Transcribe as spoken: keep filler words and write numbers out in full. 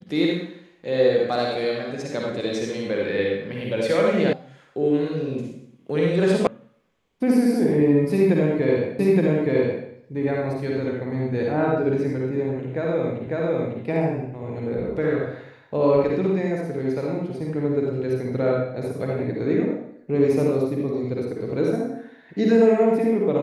invertir eh, para que obviamente se capitalicen mis, inver mis inversiones y un, un ingreso. Sí, sí, sí, sin tener que, sin tener que, digamos, que yo te recomiende, ah, tú deberías invertir en el mercado, en el mercado americano, o en el europeo, o que tú lo tengas que revisar mucho, simplemente tendrías que entrar a esa página que te digo, revisar los tipos de interés que te ofrecen, y de normal siempre para